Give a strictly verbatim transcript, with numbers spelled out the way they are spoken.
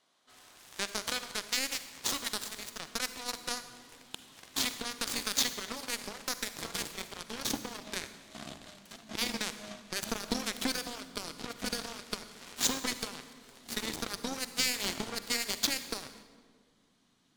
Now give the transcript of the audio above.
Nella trappola vieni, subito a sinistra, tre porta, cinquantacinque lunga in fondo, attenzione, dietro due su botte, in destra due, chiude molto, due chiude molto, subito, sinistra due, tieni, due tieni, cento,